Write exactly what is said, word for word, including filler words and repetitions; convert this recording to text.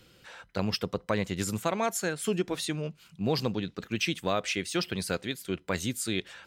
Потому что под понятие дезинформация, судя по всему, можно будет подключить вообще все, что не соответствует позиции